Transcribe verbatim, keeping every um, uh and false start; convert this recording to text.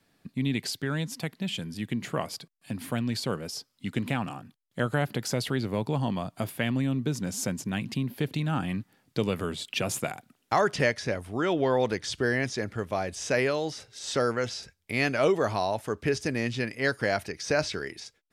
You need experienced technicians you can trust and friendly service you can count on. Aircraft Accessories of Oklahoma, a family-owned business since nineteen fifty-nine, delivers just that. Our techs have real-world experience and provide sales, service, and overhaul for piston engine aircraft accessories.